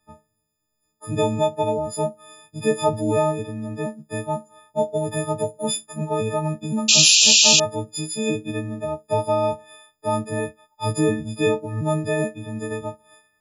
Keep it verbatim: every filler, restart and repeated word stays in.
너무나 버거워서 이게 다 뭐야 이랬는데 내가 어, 어제가 먹고 싶은 거 이러면 나도 지지 이랬는데 아빠가 나한테 아들 이게 얼만데 이랬는데 내가